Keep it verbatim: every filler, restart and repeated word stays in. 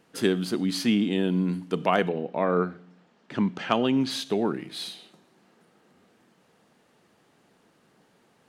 narratives that we see in the Bible are compelling stories.